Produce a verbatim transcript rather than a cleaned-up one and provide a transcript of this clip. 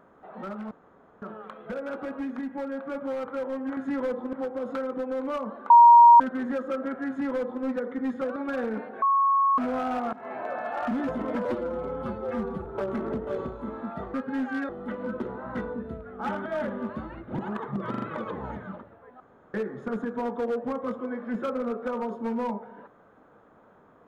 Donne un peu de musique pour les peuples, on va faire au mieux ici, rentre-nous pour passer un bon moment. Ça me fait plaisir, ça me fait plaisir, rentre-nous, il n'y a qu'une histoire de même. Moi, ça fait plaisir. Arrête. Et ça c'est pas encore au point parce qu'on écrit ça dans notre cave en ce moment.